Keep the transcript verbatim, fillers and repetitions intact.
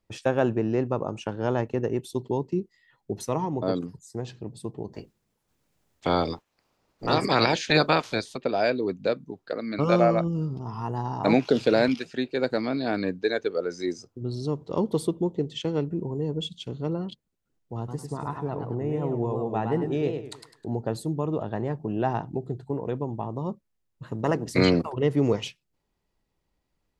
بشتغل بالليل ببقى مشغلها كده ايه بصوت واطي، وبصراحة ما كنتش حلو. بتسمعش غير بصوت واطي. فعلا. اه بس ما لهاش هي بقى في الصوت العالي والدب والكلام من ده، لا لا. اه على ده ممكن في أقصى. الهاند فري كده كمان يعني الدنيا تبقى لذيذة. بالظبط، أوطى صوت ممكن تشغل بيه الأغنية يا باشا تشغلها وهتسمع أحلى أغنية. و- وبعدين إيه، أم كلثوم برضو أغانيها كلها ممكن تكون قريبة من بعضها، واخد بالك، بس مش امم. ولا أغنية فيهم وحشة.